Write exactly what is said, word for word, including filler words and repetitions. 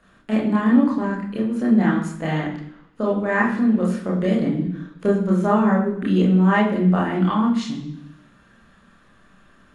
At nine o'clock, it was announced that, though raffling was forbidden, the bazaar would be enlivened by an auction.